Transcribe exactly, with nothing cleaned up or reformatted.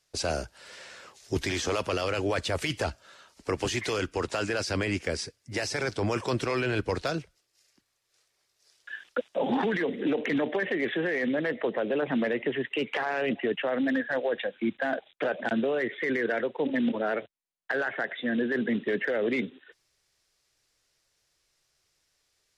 pasada. Utilizó la palabra guachafita a propósito del Portal de las Américas. ¿Ya se retomó el control en el portal? Julio, lo que no puede seguir sucediendo en el Portal de las Américas es que cada veintiocho armen esa guachafita tratando de celebrar o conmemorar a las acciones del veintiocho de abril.